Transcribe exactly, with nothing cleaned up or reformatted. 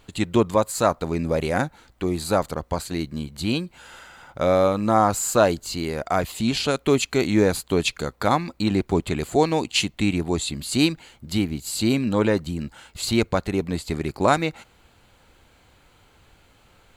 до двадцатого января, то есть завтра последний день, на сайте афиша точка ю эс точка ком или по телефону четыре восемь семь девять семь ноль один. Все потребности в рекламе